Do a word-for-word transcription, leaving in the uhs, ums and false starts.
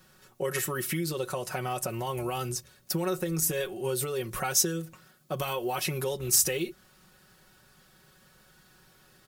or just refusal to call timeouts on long runs. It's one of the things that was really impressive about watching Golden State.